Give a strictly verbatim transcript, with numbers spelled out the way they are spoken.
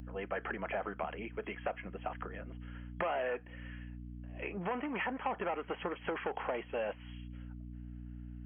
really by pretty much everybody, with the exception of the South Koreans. But one thing we hadn't talked about is the sort of social crisis